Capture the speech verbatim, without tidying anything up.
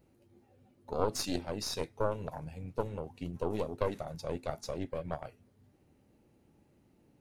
嗰次喺石崗南慶東路見到有雞蛋仔格仔餅賣